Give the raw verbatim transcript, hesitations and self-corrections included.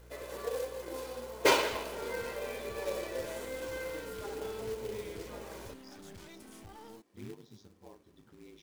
They also supported the creation